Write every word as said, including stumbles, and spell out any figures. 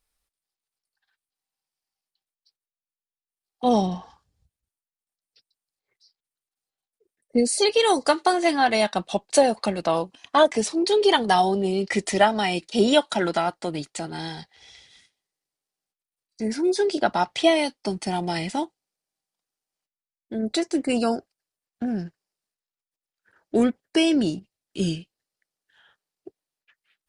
어, 그 슬기로운 깜빵 생활에 약간 법자 역할로 나오고, 아, 그 송중기랑 나오는 그 드라마의 게이 역할로 나왔던 애 있잖아. 그 송중기가 마피아였던 드라마에서, 음, 어쨌든 그 영, 음, 올빼미, 예.